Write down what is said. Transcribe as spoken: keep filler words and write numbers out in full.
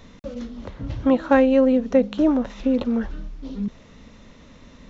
михаил евдокимов фильмы